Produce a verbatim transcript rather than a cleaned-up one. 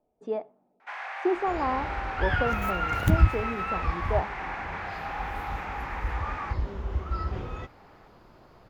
接接下来我会每天给你讲一个。